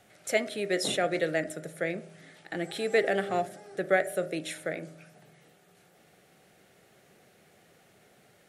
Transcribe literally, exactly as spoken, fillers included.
Ten cubits shall be the length of the frame, and a cubit and a half the breadth of each frame.